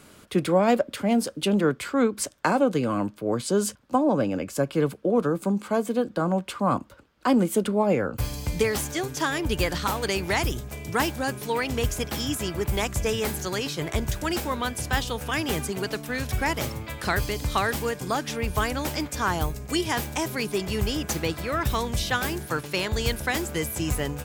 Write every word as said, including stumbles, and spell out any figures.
to drive transgender troops out of the armed forces following an executive order from President Donald Trump. I'm Lisa Dwyer. There's still time to get holiday ready. Right Rug Flooring makes it easy with next day installation and twenty-four month special financing with approved credit. Carpet, hardwood, luxury vinyl, and tile. We have everything you need to make your home shine for family and friends this season.